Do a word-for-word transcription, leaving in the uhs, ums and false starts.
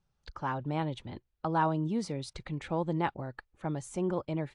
Cloud management, allowing users to control the network from a single interface.